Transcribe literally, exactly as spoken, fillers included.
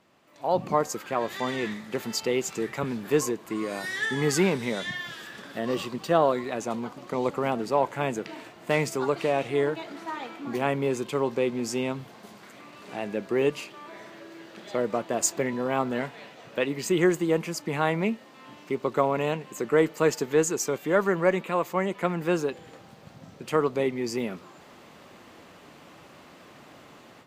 all parts of California and different states to come and visit the, uh, the museum here. And as you can tell, as I'm going to look around, there's all kinds of things to look at here. Behind me is the Turtle Bay Museum and the bridge. Sorry about that spinning around there. But you can see here's the entrance behind me. People going in. It's a great place to visit. So if you're ever in Redding, California, come and visit the Turtle Bay Museum.